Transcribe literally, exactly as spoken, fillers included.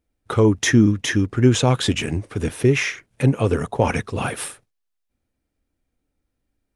C O two to produce oxygen for the fish and other aquatic life.